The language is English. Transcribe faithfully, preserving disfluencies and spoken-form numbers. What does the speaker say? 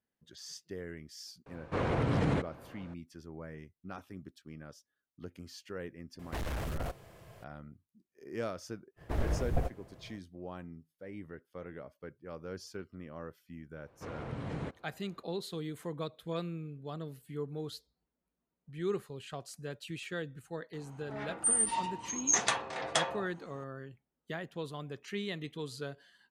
just staring, you know, about three meters away, nothing between us, looking straight into my camera. Um, yeah, so it's so difficult to choose one favorite photograph, but yeah, those certainly are a few that. Um, I think also you forgot one one of your most beautiful shots that you shared before is the leopard on the tree, leopard or yeah, it was on the tree, and it was uh,